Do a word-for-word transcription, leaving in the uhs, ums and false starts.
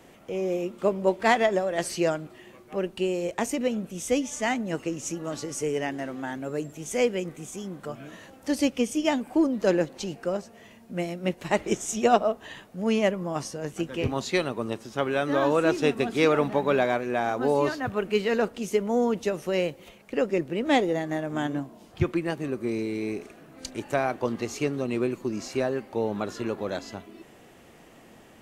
eh, convocar a la oración, porque hace veintiséis años que hicimos ese Gran Hermano, veintiséis, veinticinco. Entonces, que sigan juntos los chicos, me, me pareció muy hermoso. Así que te emociona cuando estás hablando no, ahora, sí, se te emociona, quiebra un poco la, la me voz. Me emociona porque yo los quise mucho, fue creo que el primer Gran Hermano. ¿Qué opinas de lo que está aconteciendo a nivel judicial con Marcelo Corazza?